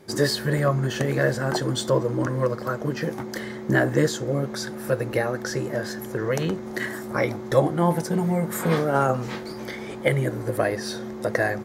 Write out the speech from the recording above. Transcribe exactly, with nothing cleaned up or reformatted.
This video I'm going to show you guys how to install the Motorola Clock Widget. Now this works for the Galaxy S three. I don't know if it's going to work for um, any other device, okay?